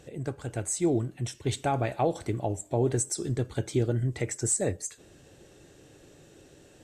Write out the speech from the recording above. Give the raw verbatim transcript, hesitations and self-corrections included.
Die Interpretation entspricht dabei auch dem Aufbau des zu interpretierenden Textes selbst.